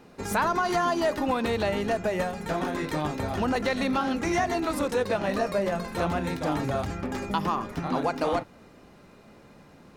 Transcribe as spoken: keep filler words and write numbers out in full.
Salamaya ye kumone la ilabaya Kamali Tonga Muna jali mandi ya nendo sote benga ilabaya Kamali Tonga Aha, awata wata